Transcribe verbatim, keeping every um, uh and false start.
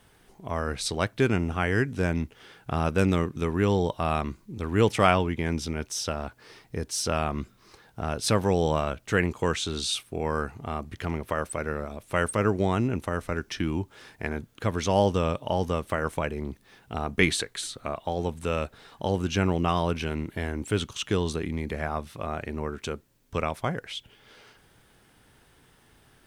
are selected and hired, then uh, then the the real um, the real trial begins, and it's uh, it's um, uh, several uh, training courses for uh, becoming a firefighter, uh, firefighter one and firefighter two, and it covers all the all the firefighting uh, basics, uh, all of the all of the general knowledge and, and physical skills that you need to have uh, in order to put out fires.